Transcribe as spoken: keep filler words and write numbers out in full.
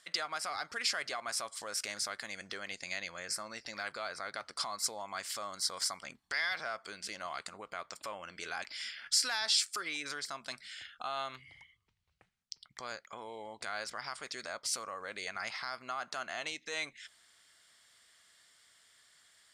I D-L'd myself. I'm pretty sure I D-L'd myself for this game, so I couldn't even do anything anyways. The only thing that I've got is I got the console on my phone, so if something bad happens, you know, I can whip out the phone and be like, slash freeze or something. Um, but, oh, guys, we're halfway through the episode already, and I have not done anything.